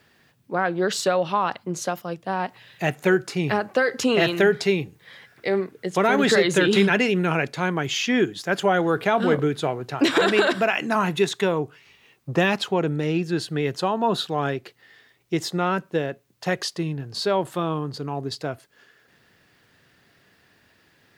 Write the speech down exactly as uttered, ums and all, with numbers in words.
wow, you're so hot and stuff like that. At thirteen. At thirteen. At thirteen. It, it's when I was crazy. At thirteen, I didn't even know how to tie my shoes. That's why I wear cowboy oh. boots all the time. I mean, but I, no, I just go, that's what amazes me. It's almost like it's not that texting and cell phones and all this stuff.